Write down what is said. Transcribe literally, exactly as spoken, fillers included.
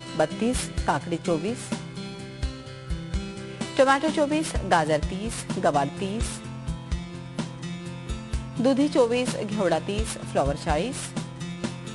बत्तीस, काकड़ी चौबीस, टमाटो चौबीस, गाजर तीस, गवार तीस, दुधी चौबीस, घेवडा तीस, फ्लॉवर चाळीस,